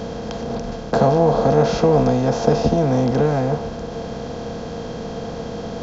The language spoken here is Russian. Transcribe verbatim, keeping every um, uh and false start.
кого хорошо но я с афиной играю